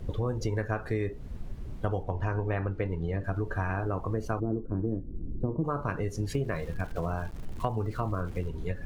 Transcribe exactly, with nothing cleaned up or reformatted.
ขอโทษจริงๆนะครับคือระบบของทางโรงแรมมันเป็นอย่างนี้ครับลูกค้าเราก็ไม่ทราบว่าลูกค้าเนี่ยจองเข้ามาผ่านเอเจนซี่ไหนนะครับแต่ว่าข้อมูลที่เข้ามามันเป็นอย่างนี้ครับ